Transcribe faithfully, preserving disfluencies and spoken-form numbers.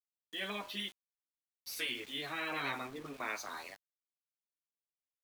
นี่รอบที่สี่ที่ห้านะมั้งที่มึงมาสายอ่ะ